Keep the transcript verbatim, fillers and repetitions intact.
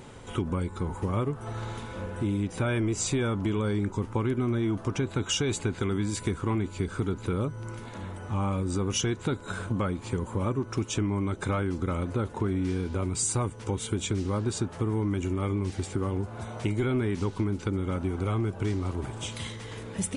tu Bajka o Hvaru. I ta emisija bila je inkorporirana i u početak šeste televizijske hronike H R T-a, a završetak Bajke o Hvaru čućemo na kraju grada, koji je danas sav posvećen dvadeset prvom Međunarodnom festivalu igrane i dokumentarne radiodrame Pri Marulić.